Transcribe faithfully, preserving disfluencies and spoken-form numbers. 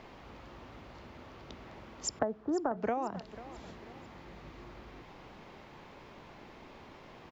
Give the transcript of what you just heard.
спасибо бро